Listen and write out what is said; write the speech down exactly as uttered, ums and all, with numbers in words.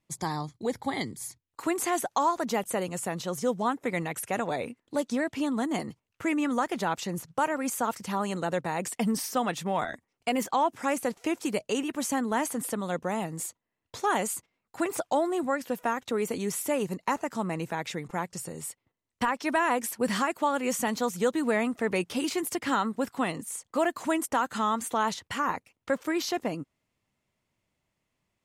style with Quince. Quince has all the jet-setting essentials you'll want for your next getaway, like European linen, premium luggage options, buttery soft Italian leather bags, and so much more. And is all priced at fifty to eighty percent less than similar brands. Plus, Quince only works with factories that use safe and ethical manufacturing practices. Pack your bags with high-quality essentials you'll be wearing for vacations to come with Quince. Go to quince.com slash pack for free shipping.